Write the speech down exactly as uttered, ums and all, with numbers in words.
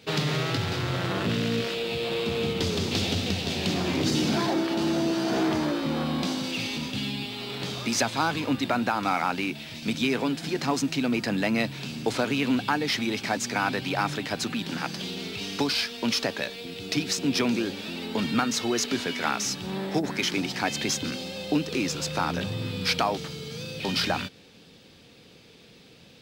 Die Safari und die Bandama Rallye mit je rund viertausend Kilometern Länge offerieren alle Schwierigkeitsgrade, die Afrika zu bieten hat. Busch und Steppe, tiefsten Dschungel und mannshohes Büffelgras, Hochgeschwindigkeitspisten und Eselspfade, Staub und Schlamm.